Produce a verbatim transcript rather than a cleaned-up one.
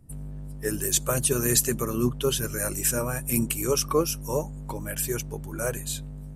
El despacho de este producto se realizaba en quioscos o comercios populares.